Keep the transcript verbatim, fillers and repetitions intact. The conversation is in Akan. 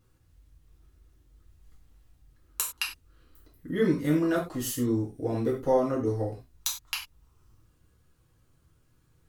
Wiem emuna kusuu wɔ bepɔw no do hɔ.